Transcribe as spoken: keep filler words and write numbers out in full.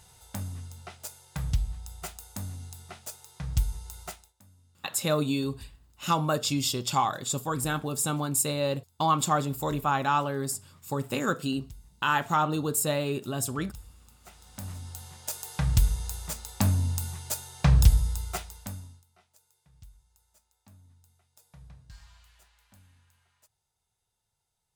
Tell you how much you should charge. So for example, if someone said, oh, I'm charging forty-five dollars for therapy, I probably would say, let's re-